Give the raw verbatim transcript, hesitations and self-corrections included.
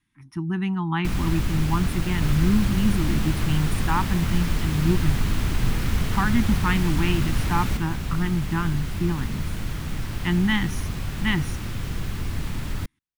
to living a life where we can once again move easily between stop and think and movement. It's harder to find a way to stop the I'm done feelings. And this, this